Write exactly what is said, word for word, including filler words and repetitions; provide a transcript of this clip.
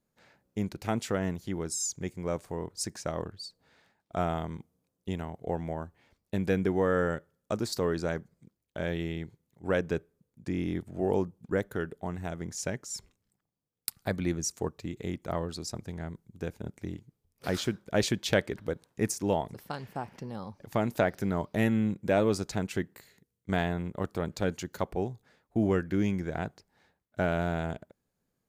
into Tantra and he was making love for six hours, um, you know, or more. And then there were other stories. I I read that the world record on having sex, I believe, is forty-eight hours or something. I'm definitely, I should I should check it, but it's long. It's a fun fact to know. A fun fact to know. And that was a tantric man or tantric couple who were doing that. Uh,